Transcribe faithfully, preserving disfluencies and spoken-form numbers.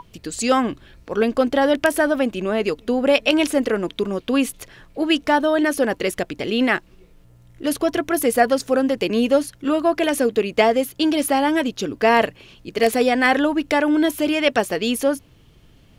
institución, por lo encontrado el pasado veintinueve de octubre en el centro nocturno Twist, ubicado en la zona tres capitalina. Los cuatro procesados fueron detenidos luego que las autoridades ingresaran a dicho lugar y tras allanarlo ubicaron una serie de pasadizos